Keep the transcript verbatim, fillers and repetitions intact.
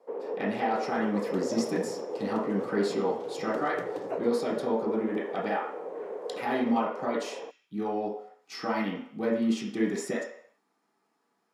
and how training with resistance can help you increase your stroke rate. We also talk a little bit about how you might approach your training, whether you should do the set